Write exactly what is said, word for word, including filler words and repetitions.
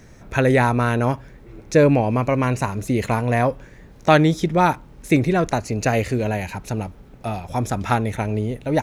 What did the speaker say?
ภรรยามาเนาะเจอหมอมาประมาณ สามสี่ ครั้งแล้วตอนนี้คิดว่าสิ่งที่เราตัดสินใจคืออะไรครับสำหรับความสัมพันธ์ในครั้งนี้แล้วอยาก